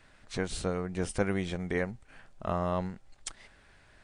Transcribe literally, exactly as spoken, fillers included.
just so just a revision there. Um,